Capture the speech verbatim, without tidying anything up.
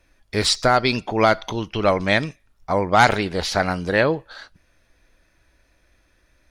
Està vinculat culturalment al barri de Sant Andreu.